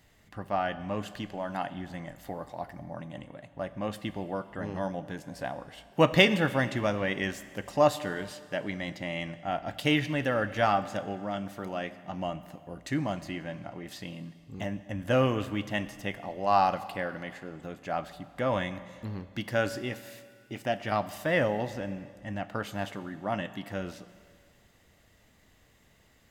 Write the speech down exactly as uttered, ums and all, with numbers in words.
provide, most people are not using at four o'clock in the morning anyway. Like most people work during mm. normal business hours. What Peyton's referring to, by the way, is the clusters that we maintain. Uh, occasionally there are jobs that will run for like a month or two months even that we've seen. Mm. And, and those we tend to take a lot of care to make sure that those jobs keep going mm-hmm. because if if that job fails and, and that person has to rerun it because